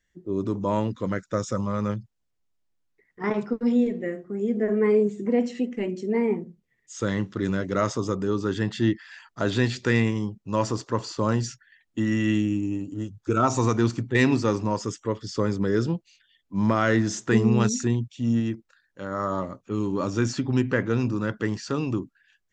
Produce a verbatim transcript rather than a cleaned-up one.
Tudo bom? Como é que tá a semana? Ai, corrida, corrida mais gratificante, né? Sempre, né? Graças a Deus a gente a gente tem nossas profissões e, e graças a Deus que temos as nossas profissões mesmo, mas tem um Uhum. assim que ah, eu às vezes fico me pegando, né? Pensando.